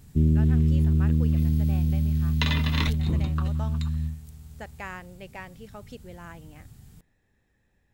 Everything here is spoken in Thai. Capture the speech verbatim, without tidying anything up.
แล้วทางพี่สามารถคุยกับนักแสดงได้ไหมคะที่นักแสดงเขาต้องจัดการในการที่เขาผิดเวลาอย่างเงี้ย